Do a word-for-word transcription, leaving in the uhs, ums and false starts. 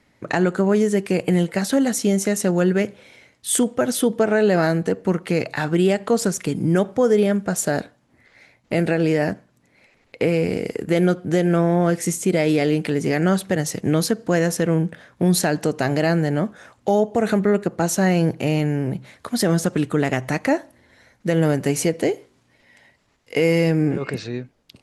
A lo que voy es de que en el caso de la ciencia se vuelve súper, súper relevante porque habría cosas que no podrían pasar en realidad eh, de no, de no existir ahí alguien que les diga, no, espérense, no se puede hacer un, un salto tan grande, ¿no? O, por ejemplo, lo que pasa en, en ¿cómo se llama esta película? Gattaca, del noventa y siete. Em, Creo que sí.